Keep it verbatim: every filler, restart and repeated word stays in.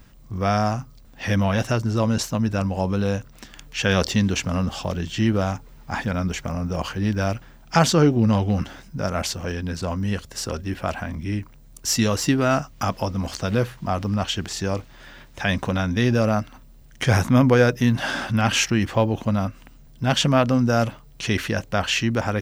و حمایت از نظام اسلامی در مقابل شیاطین، دشمنان خارجی و احیانا دشمنان داخلی در عرصه‌های گوناگون، در عرصه‌های نظامی، اقتصادی، فرهنگی، سیاسی و ابعاد مختلف. مردم نقش بسیار تعیین کننده‌ای دارن که حتما باید این نقش رو ایفا بکنن. نقش مردم در کیفیت بخشی به حرکت